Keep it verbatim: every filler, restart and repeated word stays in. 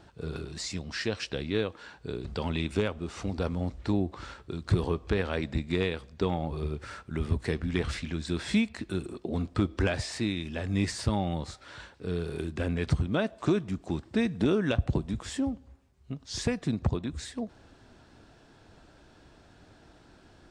Euh, si on cherche d'ailleurs euh, dans les verbes fondamentaux euh, que repère Heidegger dans euh, le vocabulaire philosophique, euh, on ne peut placer la naissance euh, d'un être humain que du côté de la production. C'est une production.